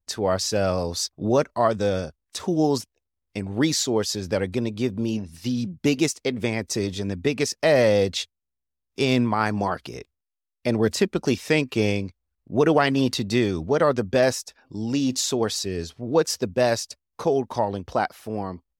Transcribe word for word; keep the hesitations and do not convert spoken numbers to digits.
to ourselves, what are the tools and resources that are going to give me the biggest advantage and the biggest edge in my market? And we're typically thinking, what do I need to do? What are the best lead sources? What's the best cold calling platform